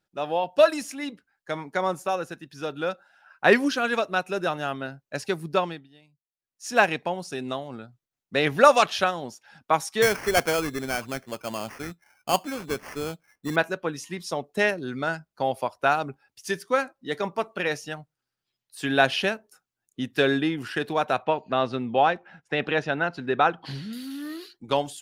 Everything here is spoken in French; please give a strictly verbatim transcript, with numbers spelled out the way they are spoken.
d'avoir Polysleep comme commanditaire de cet épisode-là. Avez-vous changé votre matelas dernièrement? Est-ce que vous dormez bien? Si la réponse est non, là, ben voilà votre chance, parce que c'est la période des déménagements qui va commencer. En plus de ça, les matelas Polysleep sont tellement confortables. Puis tu sais quoi? Il n'y a comme pas de pression. Tu l'achètes, il te le livre chez toi à ta porte dans une boîte. C'est impressionnant, tu le déballes, gonfle